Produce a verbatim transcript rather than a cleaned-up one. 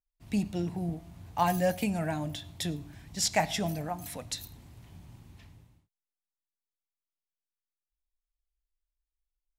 people who are lurking around to just catch you on the wrong foot.